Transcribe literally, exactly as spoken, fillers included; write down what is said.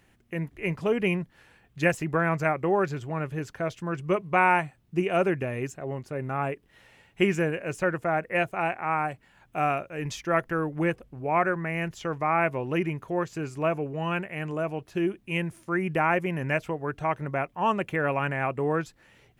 in, including Jesse Brown's Outdoors as one of his customers. But by the other days, I won't say night, he's a, a certified F I I uh, instructor with Waterman Survival, leading courses level one and level two in free diving, and that's what we're talking about on the Carolina Outdoors.